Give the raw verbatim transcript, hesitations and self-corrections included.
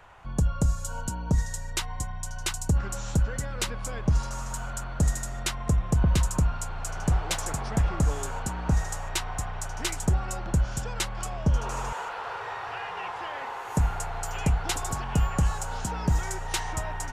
Could string out a defence. That looks a cracking goal. He's one of them. Shot a goal. And it's in. It was an absolute certainty.